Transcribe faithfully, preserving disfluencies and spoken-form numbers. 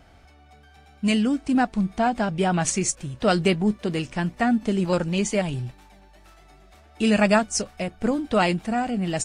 Nell'ultima puntata abbiamo assistito al debutto del cantante livornese Ail. Il ragazzo è pronto a entrare nella